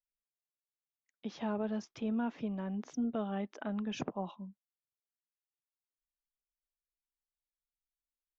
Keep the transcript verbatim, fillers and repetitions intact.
Ich habe das Thema Finanzen bereits angesprochen.